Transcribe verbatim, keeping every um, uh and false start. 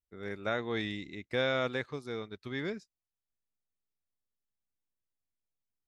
del lago y, y queda lejos de donde tú vives.